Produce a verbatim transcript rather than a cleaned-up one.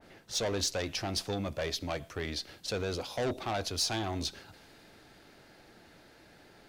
solid-state transformer-based mic pre's. So there's a whole palette of sounds.